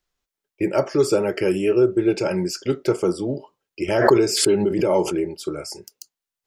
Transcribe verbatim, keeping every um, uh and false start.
Den Abschluss seiner Karriere bildete ein missglückter Versuch, die Hercules-Filme wieder aufleben zu lassen.